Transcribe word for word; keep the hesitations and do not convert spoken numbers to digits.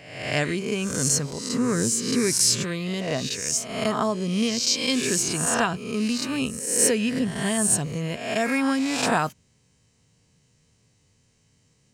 Everything from simple tours to extreme adventures, and all the niche, interesting stuff in between, so you can plan something that everyone you're traveling